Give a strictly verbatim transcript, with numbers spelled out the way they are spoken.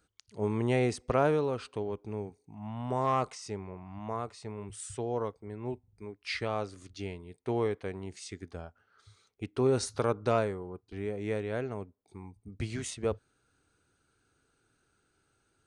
У меня есть правило, что вот, ну, максимум, максимум сорок минут, ну, час в день. И то это не всегда. И то я страдаю. Вот ре- я реально вот м, бью себя